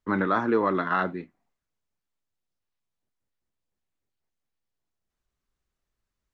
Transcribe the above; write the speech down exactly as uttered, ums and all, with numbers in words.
من الاهلي ولا عادي؟